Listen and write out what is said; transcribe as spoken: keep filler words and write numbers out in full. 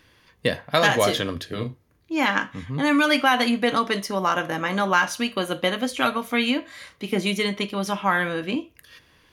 Yeah, I like watching them too. Yeah, mm-hmm. and I'm really glad that you've been open to a lot of them. I know last week was a bit of a struggle for you because you didn't think it was a horror movie.